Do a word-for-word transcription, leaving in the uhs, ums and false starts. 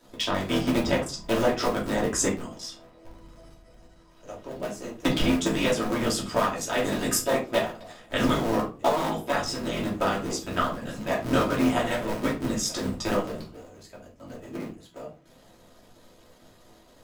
H I V detects electromagnetic signals. It came to me as a real surprise. I didn't expect that. And we were all fascinated by this phenomenon that nobody had ever witnessed until then.